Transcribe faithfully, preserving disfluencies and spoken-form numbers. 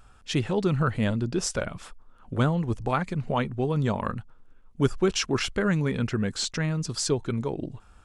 She held in her hand a distaff, wound with black and white woolen yarn, with which were sparingly intermixed strands of silken gold.